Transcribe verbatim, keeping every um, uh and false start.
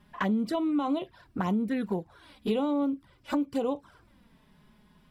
안전망을 만들고 이런 형태로